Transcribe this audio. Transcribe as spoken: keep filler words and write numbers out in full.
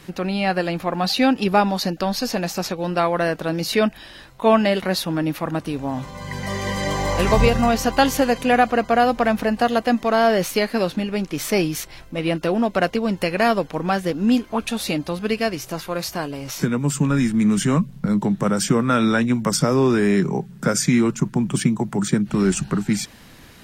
Sintonía de la información y vamos entonces en esta segunda hora de transmisión con el resumen informativo. El gobierno estatal se declara preparado para enfrentar la temporada de estiaje dos mil veintiséis mediante un operativo integrado por más de mil ochocientos brigadistas forestales. Tenemos una disminución en comparación al año pasado de casi ocho punto cinco por ciento de superficie.